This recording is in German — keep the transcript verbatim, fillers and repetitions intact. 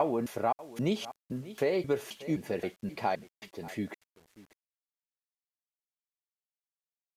Frauen, Frauen nicht, nicht fähig über Überverträglichkeiten fügt.